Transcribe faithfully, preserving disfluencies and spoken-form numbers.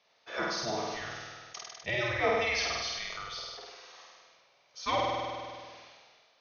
Excellent. And we got these for the speakers. So,